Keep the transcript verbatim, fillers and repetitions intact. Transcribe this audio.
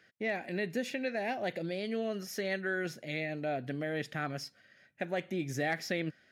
Yeah, in addition to that, like Emmanuel Sanders and uh, Demaryius Thomas have like the exact same